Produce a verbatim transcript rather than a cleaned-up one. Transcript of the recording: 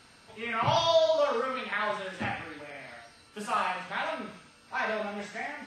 In all the rooming houses everywhere. Besides, madam, I don't understand